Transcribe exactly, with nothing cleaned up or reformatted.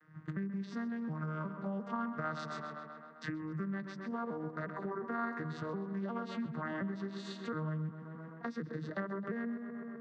Maybe sending one of our all-time bests to the next level at quarterback, and so the L S U brand is as sterling as it has ever been.